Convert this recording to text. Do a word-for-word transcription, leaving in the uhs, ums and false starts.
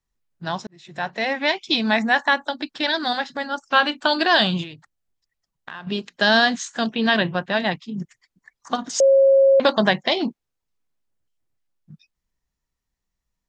Nossa, deixa eu até ver aqui, mas não é cidade tão pequena não, mas também não é uma cidade tão grande. Habitantes, Campina Grande. Vou até olhar aqui. Quantos, quanto é que tem?